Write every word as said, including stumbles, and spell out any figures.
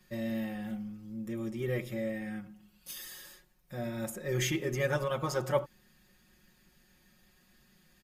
Ehm, devo dire che eh, è, usci- è diventata una cosa troppo